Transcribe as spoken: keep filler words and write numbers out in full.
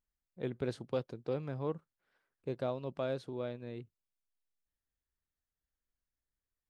el presupuesto. Entonces mejor que cada uno pague su vaina ahí.